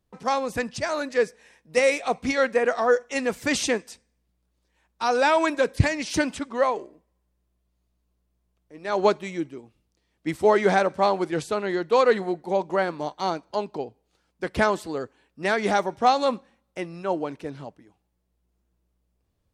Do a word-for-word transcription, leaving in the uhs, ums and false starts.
problems and challenges, they appear that are inefficient, allowing the tension to grow. And now what do you do? Before you had a problem with your son or your daughter, you would call grandma, aunt, uncle, the counselor. Now you have a problem and no one can help you.